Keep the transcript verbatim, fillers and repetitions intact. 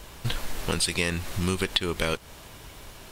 Once again, move it to about